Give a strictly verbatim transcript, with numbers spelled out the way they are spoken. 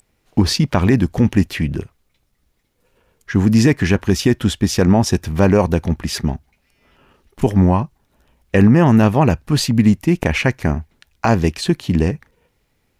aussi parler de complétude. Je vous disais que j'appréciais tout spécialement cette valeur d'accomplissement. Pour moi, elle met en avant la possibilité qu'a chacun, avec ce qu'il est,